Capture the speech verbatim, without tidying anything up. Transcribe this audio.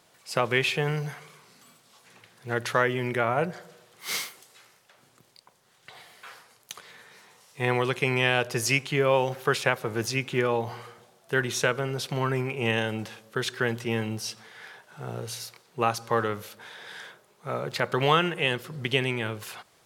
salvation and our triune God. And we're looking at Ezekiel, first half of Ezekiel thirty-seven this morning, and First Corinthians, uh, last part of uh, chapter one, and beginning of